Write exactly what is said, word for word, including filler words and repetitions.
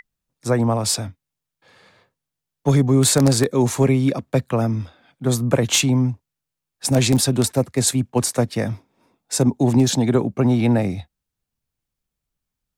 Zajímala se. Pohybuju se mezi euforií a peklem. Dost brečím. Snažím se dostat ke svý podstatě. Jsem uvnitř někdo úplně jiný.